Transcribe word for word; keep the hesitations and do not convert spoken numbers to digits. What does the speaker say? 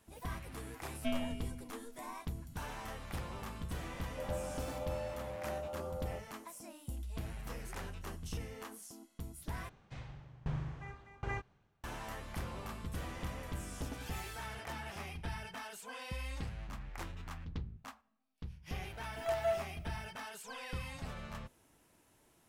If I can do this, well, you can do that. I say you can. There's got the chance. Slide. Hey, bada, bada, hey, bada, bada, swing. Hey, bada, bada, hey, bada, bada, swing.